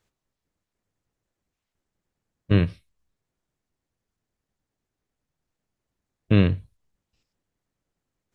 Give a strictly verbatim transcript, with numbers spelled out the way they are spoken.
응, 응.